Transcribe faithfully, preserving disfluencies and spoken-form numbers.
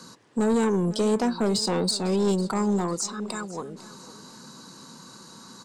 我又唔記得去上水燕江路參加活動